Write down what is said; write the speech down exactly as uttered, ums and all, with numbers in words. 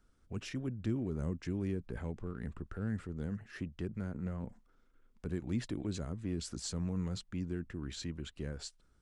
What she would do without Juliet to help her in preparing for them, she did not know. But at least it was obvious that someone must be there to receive his guests.